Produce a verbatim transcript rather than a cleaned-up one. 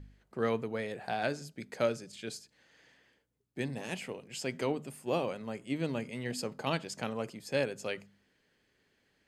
grow the way it has is because it's just been natural and just like go with the flow. And like even like in your subconscious, kind of like you said, it's like